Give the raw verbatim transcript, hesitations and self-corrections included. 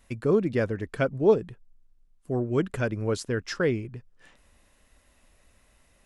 They go together to cut wood, for wood cutting was their trade.